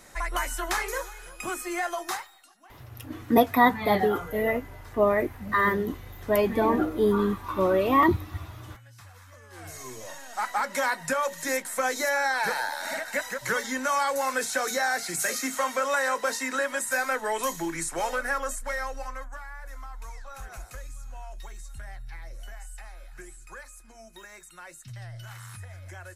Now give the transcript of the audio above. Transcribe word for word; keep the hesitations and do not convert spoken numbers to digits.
Mecca David Airport and Freedom in Korea. I got dope dick for ya. Girl, you know I wanna show ya. She say she from Vallejo, but she live in Santa Rosa. Booty swollen, hella swell, wanna ride in my Rover. Face small, waist fat ass. Big breast, smooth legs, nice cat. Got a